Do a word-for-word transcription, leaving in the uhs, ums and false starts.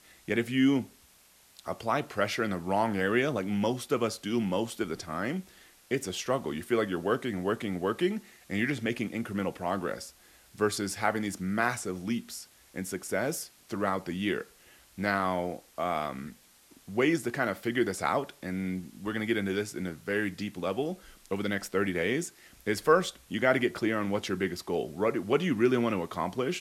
Yet if you apply pressure in the wrong area, like most of us do most of the time, it's a struggle. You feel like you're working, working, working, and you're just making incremental progress versus having these massive leaps in success throughout the year. Now, um, ways to kind of figure this out, and we're going to get into this in a very deep level over the next thirty days, is first, you got to get clear on what's your biggest goal. What do, what do you really want to accomplish?